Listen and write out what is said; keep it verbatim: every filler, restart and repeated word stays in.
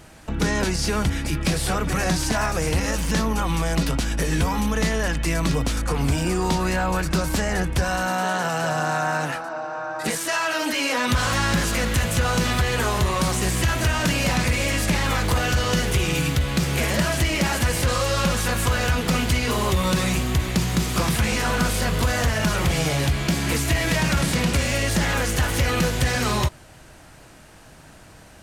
Previsión y qué sorpresa, merece un aumento. El hombre del tiempo conmigo hubiera vuelto a acertar. Y es solo un día más que te echo de menos. Es otro día gris que me acuerdo de ti. Que los días de sol se fueron contigo hoy. Con frío no se puede dormir. Que este invierno sin ti se me está haciendo eterno.